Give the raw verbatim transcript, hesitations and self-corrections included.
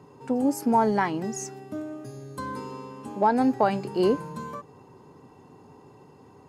two small lines, one on point A